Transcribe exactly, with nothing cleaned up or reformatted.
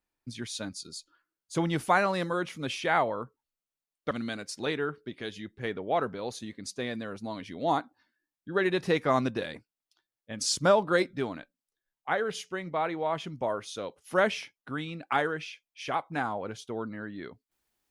your senses. So when you finally emerge from the shower, seven minutes later, because you pay the water bill so you can stay in there as long as you want, you're ready to take on the day and smell great doing it. Irish Spring Body Wash and Bar Soap. Fresh, green, Irish. Shop now at a store near you.